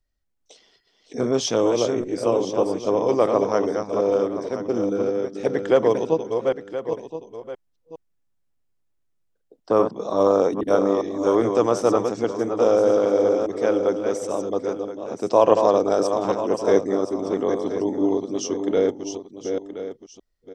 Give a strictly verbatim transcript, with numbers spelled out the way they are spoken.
يا باشا ولا أي صعب طبعا. طب أقول لك على حاجة، أنت بتحب ال... بتحب الكلاب والقطط؟ طب آه، يعني لو أنت مثلا سافرت أنت بكلبك بس عامة، هتتعرف على ناس بفكر تاني وتنزلوا وتخرجوا وتمشوا الكلاب.